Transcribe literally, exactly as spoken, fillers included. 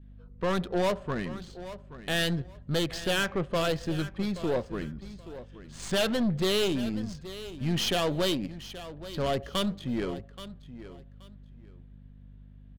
burnt offerings, and make sacrifices of peace offerings. Seven days you shall wait till I come to you.